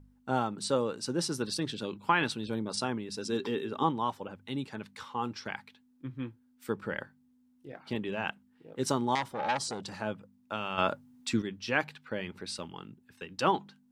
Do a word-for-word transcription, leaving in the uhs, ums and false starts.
Um, so, so this is the distinction. So Aquinas, when he's writing about simony, he says it, it is unlawful to have any kind of contract mm-hmm. for prayer. Yeah, can't do that. Yep. It's unlawful also to have uh, to reject praying for someone if they don't